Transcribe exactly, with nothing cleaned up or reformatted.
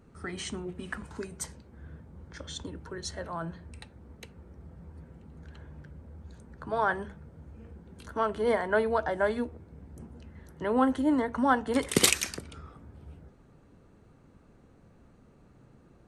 Creation will be complete. Just need to put his head on. Come on. Come on, get in. I know you want, I know you, I know you want to get in there. Come on, get it.